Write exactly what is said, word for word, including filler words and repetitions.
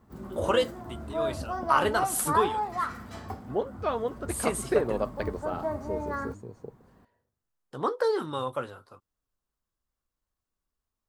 これって言って用意したらあれならすごいよ。モンタはモンタで活性能だったけどさ。そうそうそうそうそう。モンタでもまあ分かるじゃん多分。